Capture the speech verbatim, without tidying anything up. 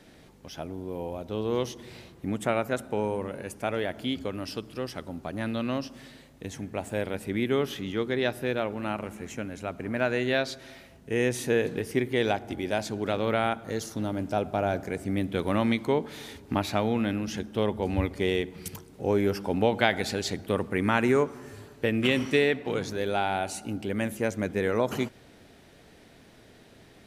Os saludo a todos y muchas gracias por estar hoy aquí con nosotros, acompañándonos. Es un placer recibiros y yo quería hacer algunas reflexiones. La primera de ellas es decir que la actividad aseguradora es fundamental para el crecimiento económico, más aún en un sector como el que hoy os convoca, que es el sector primario, pendiente pues, de las inclemencias meteorológicas.